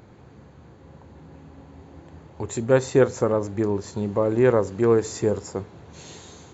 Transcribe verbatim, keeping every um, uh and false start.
у тебя сердце разбилось не боли разбилось сердце